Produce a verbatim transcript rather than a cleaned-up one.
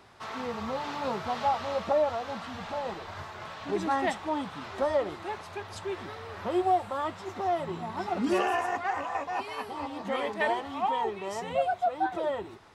Yeah, the main link. I got me a pet. I want you to pet it. His name's Squeaky. Pet it. Pet, pet the Squeaky. He won't bite you, pet him. Oh, I gotta pet him. You pet him, Daddy. You pet him, Daddy. See, pet him.